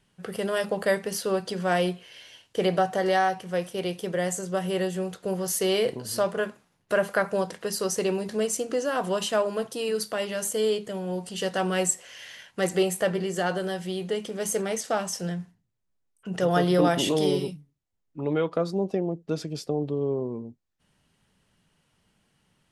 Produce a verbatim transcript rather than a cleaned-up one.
porque não é qualquer pessoa que vai querer batalhar, que vai querer quebrar essas barreiras junto com você só Uhum. pra, pra ficar com outra pessoa. Seria muito mais simples. Ah, vou achar uma que os pais já aceitam ou que já tá mais, mais bem estabilizada na vida e que vai ser mais fácil, né? Então Até ali porque eu acho no, que. no meu caso não tem muito dessa questão do